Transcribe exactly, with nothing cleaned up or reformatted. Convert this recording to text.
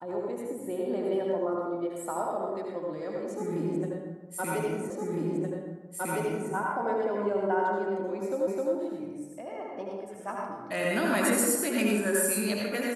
Aí eu pesquisei, levei a tomada universal para não ter problema, isso eu fiz, né? A pesquisa eu fiz, né? A pesquisar como é que eu ia andar de metrô, isso eu não fiz. É, tem que pesquisar tudo. É, não, mas esses perrengues assim, é porque